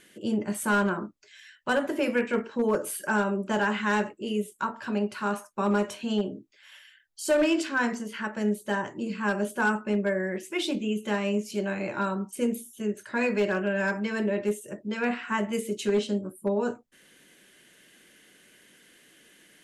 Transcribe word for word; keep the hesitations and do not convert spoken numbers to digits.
in Asana. One of the favorite reports um, that I have is upcoming tasks by my team. So many times this happens that you have a staff member, especially these days, you know, um, since since COVID, I don't know, I've never noticed, I've never had this situation before.